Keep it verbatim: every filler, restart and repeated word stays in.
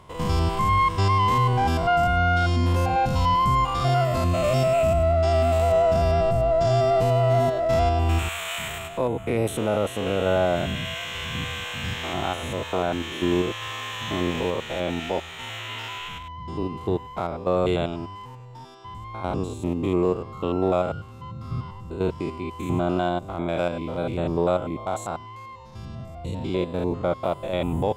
Oke saudara-saudara, masukkan dulu untuk tembok untuk kabel yang harus menjulur keluar ke titik dimana kamera di bagian luar dipasang. Jadi ada beberapa tembok